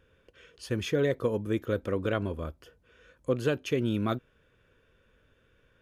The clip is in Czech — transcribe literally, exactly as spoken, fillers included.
jsem šel jako obvykle programovat. Od zatčení mag...